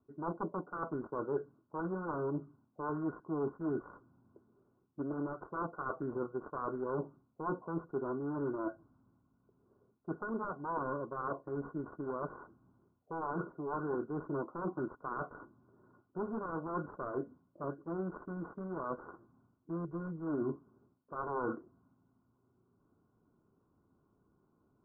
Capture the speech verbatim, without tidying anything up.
multiple copies of it for your own or your school's use. You may not sell copies of this audio or post it on the internet. To find out more about A C C S or to order additional conference talks, visit our website at a c c s e d u dot org.